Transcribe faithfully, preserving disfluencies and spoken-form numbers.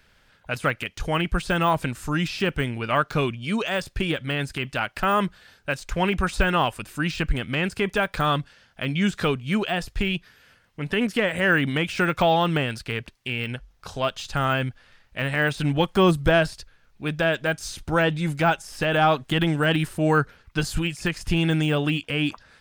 That's right, get twenty percent off and free shipping with our code U S P at manscaped dot com. That's twenty percent off with free shipping at manscaped dot com and use code U S P. When things get hairy, make sure to call on Manscaped in clutch time. And Harrison, what goes best with that, that spread you've got set out, getting ready for the Sweet sixteen and the Elite Eight?